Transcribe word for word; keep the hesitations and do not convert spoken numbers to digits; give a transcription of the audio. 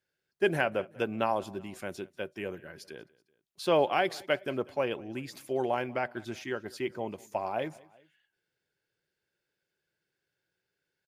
didn't have the, the knowledge of the defense that, that the other guys did. So I expect them to play at least four linebackers this year. I could see it going to five.